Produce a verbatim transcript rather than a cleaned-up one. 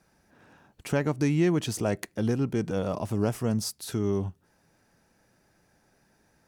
track of the year, which is like a little bit uh, of a reference to